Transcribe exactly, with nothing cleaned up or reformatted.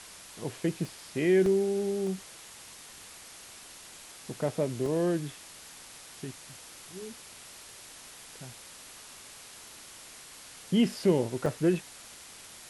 O feiticeiro... O caçador de... Feiticeiro... Isso! O caçador de...